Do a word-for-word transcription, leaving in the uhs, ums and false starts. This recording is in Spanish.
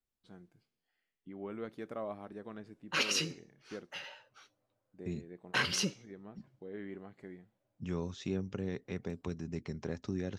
docentes. Y vuelve aquí a trabajar ya con ese tipo Sí, de, cierto, de, sí, de conocimientos sí. y demás, puede vivir más que bien. Yo siempre, he pe- pues desde que entré a estudiar,